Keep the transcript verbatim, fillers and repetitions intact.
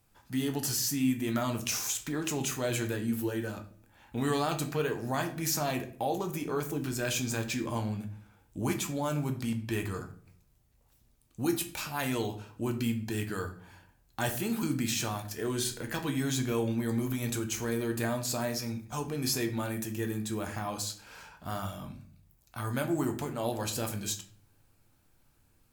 be able to see the amount of tr- spiritual treasure that you've laid up. And we were allowed to put it right beside all of the earthly possessions that you own. Which one would be bigger? Which pile would be bigger? I think we would be shocked. It was a couple years ago when we were moving into a trailer, downsizing, hoping to save money to get into a house. Um, I remember we were putting all of our stuff into st-